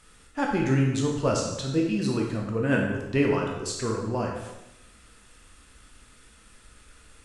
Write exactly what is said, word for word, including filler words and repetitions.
Happy dreams were pleasant, and they easily come to an end with daylight of the stir of life.